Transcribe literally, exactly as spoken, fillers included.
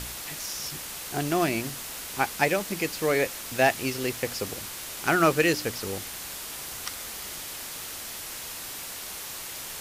It's annoying. I, I don't think it's Roy that easily fixable. I don't know if it is fixable.